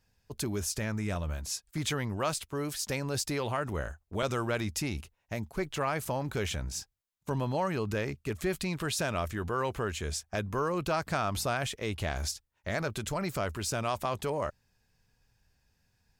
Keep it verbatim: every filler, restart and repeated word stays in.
to withstand the elements, featuring rust-proof stainless steel hardware, weather-ready teak, and quick-dry foam cushions. For Memorial Day, get fifteen percent off your Burrow purchase at burrow.com slash ACAST and up to twenty-five percent off outdoor.